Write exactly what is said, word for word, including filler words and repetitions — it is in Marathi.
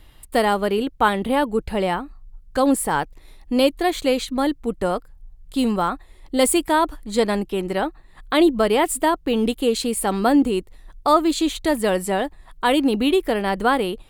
स्तरावरील पांढऱ्या गुठळ्या कंसात नेत्रश्लेष्मल पुटक किंवा लसीकाभ जननकेंद्र आणि बर्याचदा पिंडिकेशी संबंधित अविशिष्ट जळजळ आणि निबिडीकरणाद्वारे